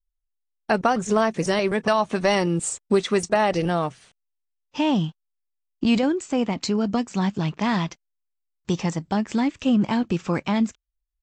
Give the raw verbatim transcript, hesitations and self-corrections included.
A Bug's Life is a rip-off of Ants, which was bad enough. Hey! You don't say that to A Bug's Life like that. Because A Bug's Life came out before Ants.